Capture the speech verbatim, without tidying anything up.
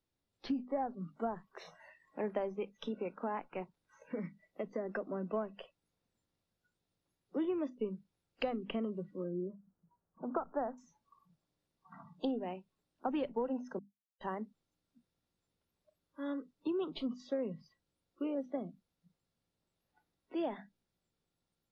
Two thousand bucks. One of those let's keep it quiet gifts. That's how I got my bike. Well, you must be going to Canada for a year. I've got this. Anyway, I'll be at boarding school time. Um, you mentioned Sirius. Where is that? There.